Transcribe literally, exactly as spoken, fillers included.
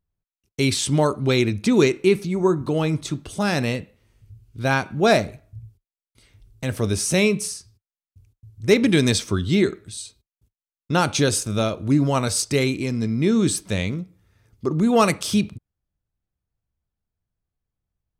a smart way to do it if you were going to plan it that way. And for the Saints, they've been doing this for years. Not just the we want to stay in the news thing, but we want to keep